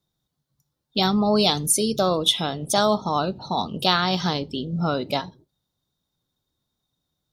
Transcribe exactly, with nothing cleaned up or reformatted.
有無人知道長洲海傍街係點去㗎